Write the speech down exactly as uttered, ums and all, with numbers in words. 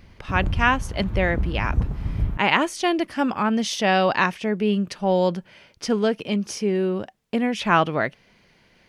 podcast and therapy app. I asked Jen to come on the show after being told to look into inner child work.